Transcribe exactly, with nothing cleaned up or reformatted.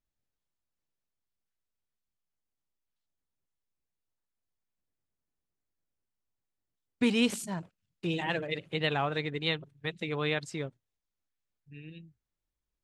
Pereza. Claro, era, era la otra que tenía en mente que podía haber sido. Mm.